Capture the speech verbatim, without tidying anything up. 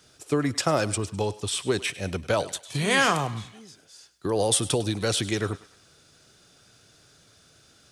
thirty times with both the switch and a belt. Damn. Jesus. Girl also told the investigator her